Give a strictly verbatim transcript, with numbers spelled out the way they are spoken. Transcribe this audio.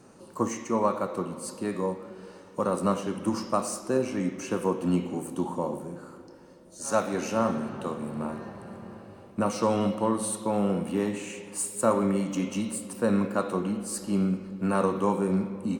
Kościoła katolickiego oraz naszych duszpasterzy i przewodników duchowych. Zawierzamy Tobie, Maryjo, naszą polską wieś z całym jej dziedzictwem katolickim, narodowym i